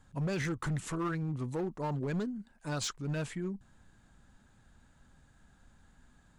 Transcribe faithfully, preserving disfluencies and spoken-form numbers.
"A measure conferring the vote on women?" asked the nephew.